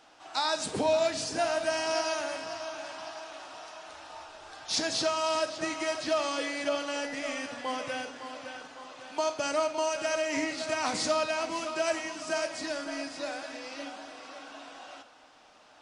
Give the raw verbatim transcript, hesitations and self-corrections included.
از پشت زدن چشات دیگه جایی رو ندید مادر. ما برا مادر هجده سالمون داریم زجه میزنیم.